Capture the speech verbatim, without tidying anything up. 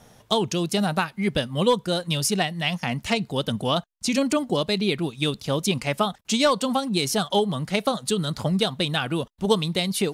欧洲、加拿大、日本、摩洛哥、纽西兰、南韩、泰国等国，其中中国被列入有条件开放，只要中方也向欧盟开放，就能同样被纳入。不过名单却